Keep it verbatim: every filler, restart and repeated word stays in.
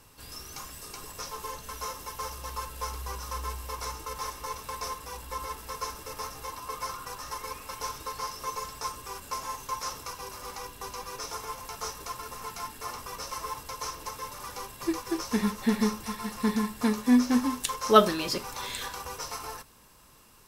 Love the music.